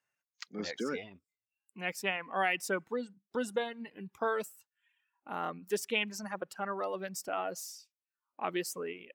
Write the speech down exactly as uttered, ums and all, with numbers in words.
Let's Next do it. Game. Next game. All right, so Bris- Brisbane and Perth. Um, this game doesn't have a ton of relevance to us. Obviously,